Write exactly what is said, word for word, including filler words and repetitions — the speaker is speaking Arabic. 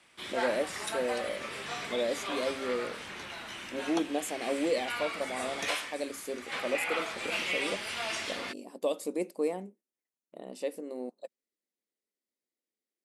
ما بقاش ما بقاش ليه اي وجود مثلا، او وقع فتره معينه حصل حاجه للسيرفر، خلاص كده مش هتروح مش هيروح يعني، هتقعد في بيتكو يعني. يعني شايف انه